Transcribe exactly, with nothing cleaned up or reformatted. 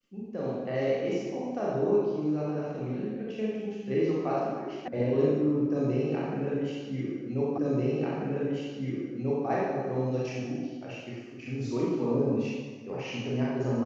Então, eh, esse computador que eu usava na família, eu lembro que eu tinha de uns três ou quatro mais eh, eu lembro também a primeira vez que o meu também a primeira vez que o meu pai comprou um notebook, acho que f eu tinha uns oito anos, eu achei também a coisa